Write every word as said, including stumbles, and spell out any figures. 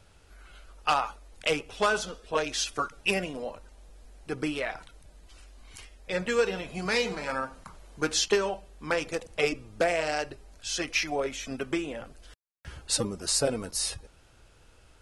uh, a pleasant place for anyone to be at. And do it in a humane manner, but still make it a bad situation to be in. Some of the sentiments